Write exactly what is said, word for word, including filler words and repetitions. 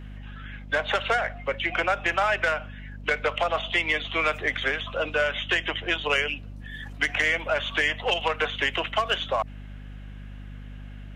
That's a fact. But you cannot deny that, that the Palestinians do not exist, and the state of Israel became a state over the state of Palestine.